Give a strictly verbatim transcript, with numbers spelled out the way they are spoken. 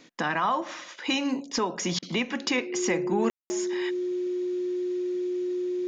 Daraufhin zog sich Liberty Seguros